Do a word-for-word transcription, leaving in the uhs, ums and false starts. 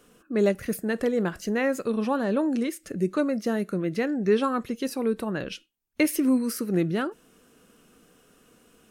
Mais l'actrice Nathalie Martinez rejoint la longue liste des comédiens et comédiennes déjà impliqués sur le tournage. Et si vous vous souvenez bien,